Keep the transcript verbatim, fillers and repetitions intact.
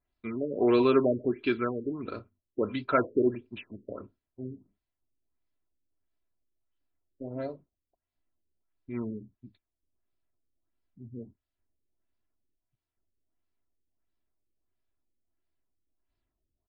Ama oraları ben pek gezemedim de. Ya birkaç kere gitmiştim falan. Hı. Aha. Hı. Hı hı.